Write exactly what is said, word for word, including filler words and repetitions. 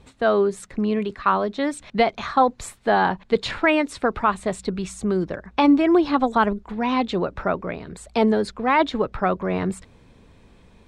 those community colleges that helps the, the transfer process to be smoother. And then we have a lot of graduate programs, and those graduate programs